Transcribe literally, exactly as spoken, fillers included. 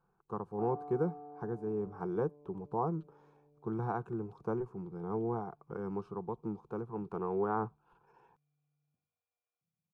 كرفانات كده، حاجة زي محلات ومطاعم، كلها أكل مختلف ومتنوع، آه، مشروبات مختلفة متنوعة.